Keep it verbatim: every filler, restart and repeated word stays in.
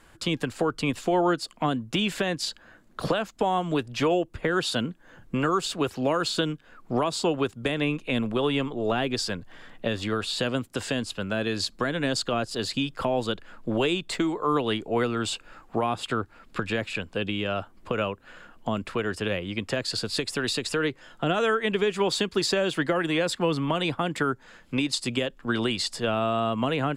thirteenth and fourteenth forwards. On defense, Clefbaum with Joel Pearson, Nurse with Larson, Russell with Benning, and William Lagesson as your seventh defenseman. That is Brendan Escott's, as he calls it, way too early Oilers roster projection that he uh, put out on Twitter today. You can text us at six thirty, six thirty. Another individual simply says regarding the Eskimos, Money Hunter needs to get released. Uh, Money Hunter